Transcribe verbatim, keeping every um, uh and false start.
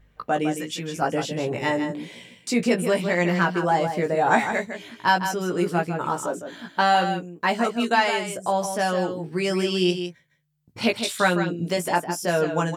buddies that she was auditioning, and two kids later in a happy life, here they are. Absolutely fucking awesome. Um, I hope you guys also really picked from this episode one of